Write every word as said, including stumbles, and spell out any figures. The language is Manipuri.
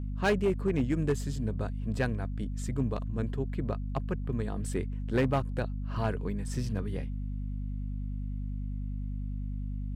ꯍꯥꯏꯗꯤ ꯑꯩꯈꯣꯏꯅ ꯌꯨꯝꯗ ꯁꯤꯖꯤꯟꯅꯕ ꯍꯤꯟꯖꯥꯡ ꯅꯥꯄꯤ ꯁꯤꯒꯨꯝꯕ ꯃꯟꯊꯣꯛꯈꯤꯕ ꯑꯄꯠꯄ ꯃꯌꯥꯝꯁꯦ ꯂꯩꯕꯥꯛꯇ ꯍꯥꯔ ꯑꯣꯏꯅ ꯁꯤꯖꯤꯟꯅꯕ ꯌꯥꯏ꯫